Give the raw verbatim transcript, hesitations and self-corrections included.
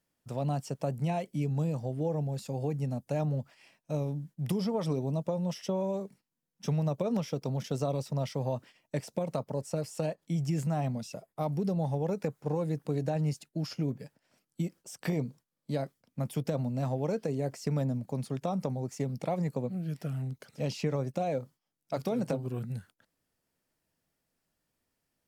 дванадцята дня, і ми говоримо сьогодні на тему е, дуже важливу, напевно, що... Чому напевно, що? Тому що зараз у нашого експерта про це все і дізнаємося. А будемо говорити про відповідальність у шлюбі. І з ким, як на цю тему не говорити, як сімейним консультантом Олексієм Травніковим. Вітаю. Я щиро вітаю. Актуальна тема? Доброго дня.